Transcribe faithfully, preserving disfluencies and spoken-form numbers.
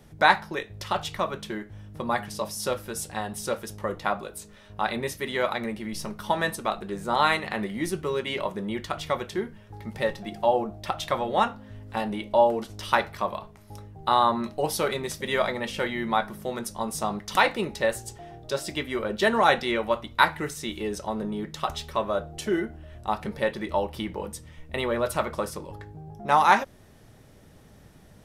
Backlit Touch Cover two for Microsoft Surface and Surface Pro tablets. Uh, in this video, I'm going to give you some comments about the design and the usability of the new Touch Cover two compared to the old Touch Cover one and the old Type Cover. Um, also in this video, I'm going to show you my performance on some typing tests just to give you a general idea of what the accuracy is on the new Touch Cover two uh, compared to the old keyboards. Anyway, let's have a closer look. Now I have